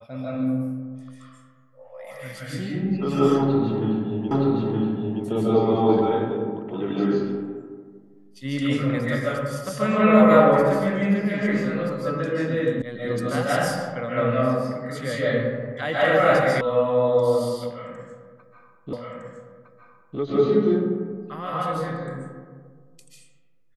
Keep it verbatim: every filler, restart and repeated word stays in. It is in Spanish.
Andan. Sí, son dos fotos mientras, mientras hablamos de por qué llovió esto. Sí, como que está, se está poniendo raro. Estoy viendo, estoy revisando constantemente el, el, los stats, pero no, no, creo que sí hay. Hay pruebas que los. Los recientes. Ah, los recientes.